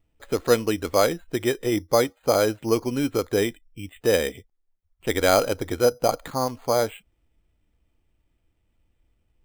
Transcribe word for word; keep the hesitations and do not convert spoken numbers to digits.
It's a friendly device to get a bite-sized local news update each day. Check it out at thegazette dot com slash